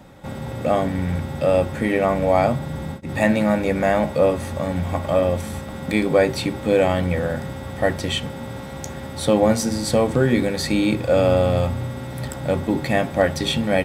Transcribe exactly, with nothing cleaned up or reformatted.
um, a pretty long while, depending on the amount of, um, of gigabytes you put on your partition. So once this is over, you're going to see uh, a boot camp partition right